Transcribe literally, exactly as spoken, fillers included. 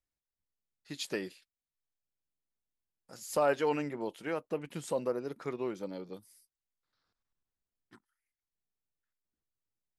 Hiç değil. Sadece onun gibi oturuyor. Hatta bütün sandalyeleri kırdı o yüzden evde.